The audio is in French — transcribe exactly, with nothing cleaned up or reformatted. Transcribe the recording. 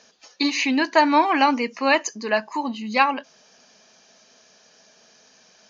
Il fut notamment l'un des poètes de la cour du jarl.